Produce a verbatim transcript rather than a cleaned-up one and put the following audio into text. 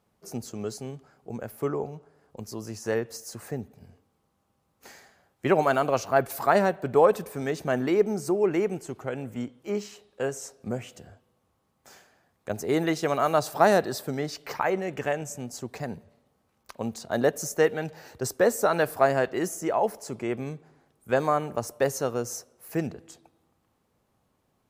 nutzen zu müssen, um Erfüllung und so sich selbst zu finden. Wiederum ein anderer schreibt, Freiheit bedeutet für mich, mein Leben so leben zu können, wie ich es möchte. Ganz ähnlich jemand anders, Freiheit ist für mich, keine Grenzen zu kennen. Und ein letztes Statement, das Beste an der Freiheit ist, sie aufzugeben, wenn man was Besseres findet.